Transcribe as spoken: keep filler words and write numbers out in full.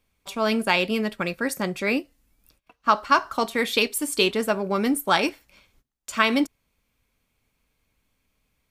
Cultural Anxiety in the twenty-first Century, How Pop Culture Shapes the Stages of a Woman's Life, Time and